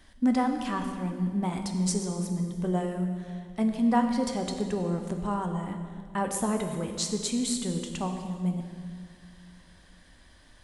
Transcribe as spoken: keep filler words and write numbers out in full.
Madame Catherine met Missus Osmond below, and conducted her to the door of the parlour, outside of which the two stood talking a minute.